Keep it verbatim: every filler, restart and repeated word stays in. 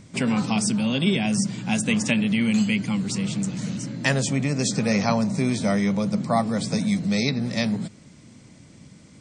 On possibility, as as things tend to do in big conversations like this. And as we do this today, how enthused are you about the progress that you've made and, and